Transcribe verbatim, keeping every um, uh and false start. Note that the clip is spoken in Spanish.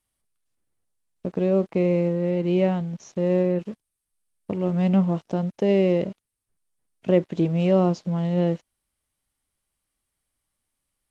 Yo creo que deberían ser por lo menos bastante reprimidos a su manera de